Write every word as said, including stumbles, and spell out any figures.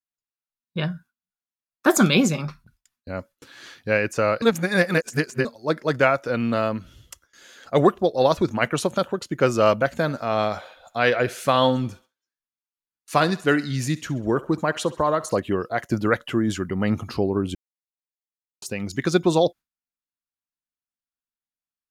Yeah. That's amazing. Yeah. Yeah. It's uh, and it's, it's, it's like, like that. And um, I worked a lot with Microsoft networks because uh, back then uh, I, I found, find it very easy to work with Microsoft products like your Active Directories, your domain controllers, things, because it was all